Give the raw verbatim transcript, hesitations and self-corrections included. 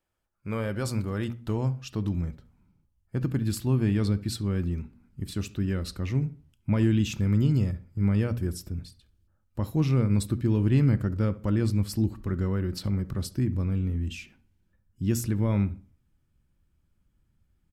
но и обязан говорить то, что думает. Это предисловие я записываю один, и все, что я скажу, мое личное мнение и моя ответственность. Похоже, наступило время, когда полезно вслух проговаривать самые простые и банальные вещи. Если вам